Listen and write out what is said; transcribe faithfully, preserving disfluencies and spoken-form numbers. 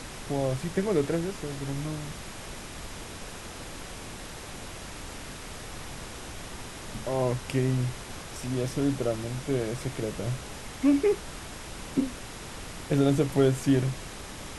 Wow, sí tengo detrás de eso, pero no. Ok. Sí, es literalmente secreta. Eso no se puede decir.